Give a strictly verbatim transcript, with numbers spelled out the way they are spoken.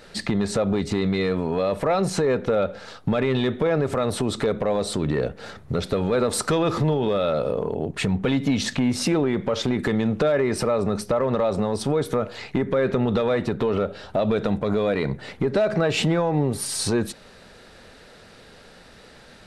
событиями во Франции, это Марин Ле Пен и французское правосудие. Потому что это всколыхнуло, в общем, политические силы, и пошли комментарии с разных сторон, разного свойства. И поэтому давайте тоже об этом поговорим. Итак, начнем с...